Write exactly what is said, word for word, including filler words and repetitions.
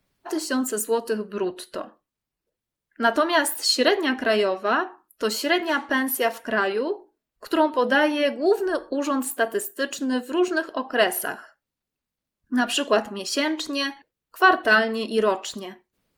dwa tysiące złotych brutto. Natomiast średnia krajowa to średnia pensja w kraju, którą podaje Główny Urząd Statystyczny w różnych okresach, na przykład miesięcznie, kwartalnie i rocznie.